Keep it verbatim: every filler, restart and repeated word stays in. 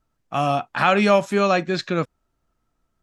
Uh, how do y'all feel like this could have